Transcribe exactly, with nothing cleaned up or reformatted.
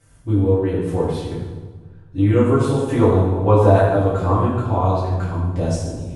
We will reinforce you. The universal feeling was that of a common cause and common destiny.